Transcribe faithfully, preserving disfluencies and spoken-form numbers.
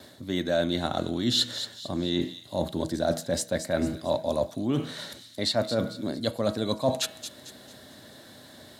védelmi háló is, ami automatizált teszteken alapul. És hát gyakorlatilag a kapcsolat